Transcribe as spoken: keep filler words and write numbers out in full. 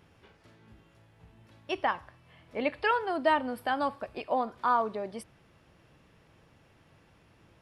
Итак, электронная ударная установка Ion Audio